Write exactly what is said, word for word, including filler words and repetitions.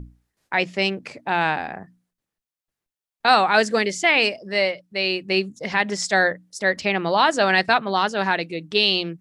I think, uh, oh, I was going to say that they, they had to start, start Tana Milazzo. And I thought Milazzo had a good game.